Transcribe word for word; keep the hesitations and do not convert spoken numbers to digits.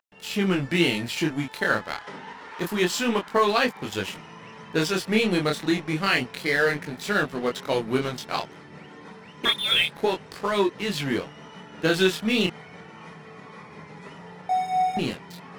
human beings should we care about? If we assume a pro-life position, does this mean we must leave behind care and concern for what's called women's health? Quote, pro-Israel. Does this mean